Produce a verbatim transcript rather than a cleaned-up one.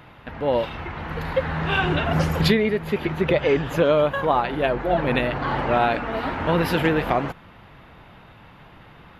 But do you need a ticket to get into a flat? Yeah, one minute. Right. Oh, this is really fancy.